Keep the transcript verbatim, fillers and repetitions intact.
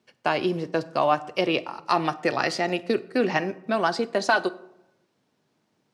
tai ihmiset, jotka ovat eri ammattilaisia, niin kyllähän me ollaan sitten saatu